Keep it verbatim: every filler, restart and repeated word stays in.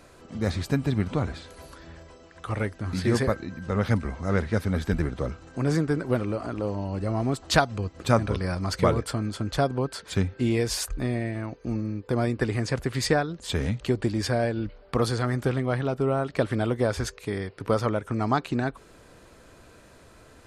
de asistentes virtuales. Correcto. Y sí, yo, sí. Por ejemplo, a ver, ¿qué hace un asistente virtual? Un asistente, bueno, lo, lo llamamos chatbot, chatbot, en realidad, más que vale. bots, son, son chatbots. Sí. Y es eh, un tema de inteligencia artificial sí. que utiliza el procesamiento del lenguaje natural, que al final lo que hace es que tú puedas hablar con una máquina